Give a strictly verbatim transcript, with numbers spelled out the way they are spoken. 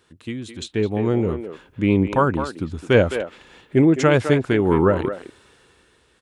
accused the stablemen of being parties to the theft, in which I think they were right.